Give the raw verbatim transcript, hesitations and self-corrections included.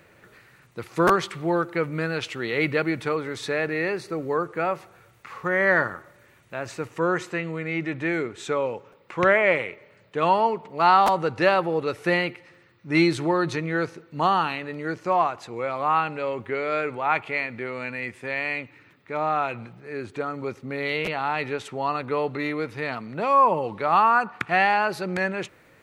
The first work of ministry, A W Tozer said, is the work of prayer. That's the first thing we need to do. So pray. Don't allow the devil to think these words in your th- mind and your thoughts. Well, I'm no good. Well, I can't do anything. God is done with me. I just want to go be with Him. No, God has a ministry.